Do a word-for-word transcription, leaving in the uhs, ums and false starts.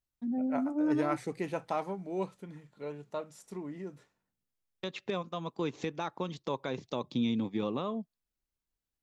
A- a- Já achou que já estava morto, né? Já estava destruído. Deixa eu te perguntar uma coisa, você dá conta de tocar esse toquinho aí no violão?